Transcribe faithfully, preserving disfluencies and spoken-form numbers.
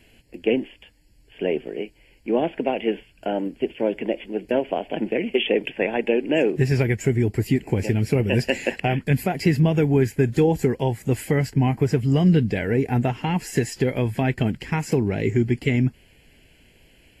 against slavery. You ask about his um, Fitzroy's connection with Belfast. I'm very ashamed to say I don't know. This is like a Trivial Pursuit question. I'm sorry about this. Um, in fact, his mother was the daughter of the first Marquess of Londonderry and the half-sister of Viscount Castlereagh, who became